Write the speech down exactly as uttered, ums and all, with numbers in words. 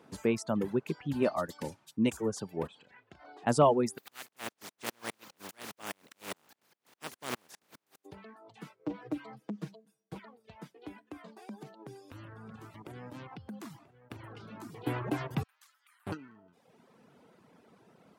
is based on the Wikipedia article Nicholas of Worcester. As always, the podcast is generated and read by an A I. Have fun listening.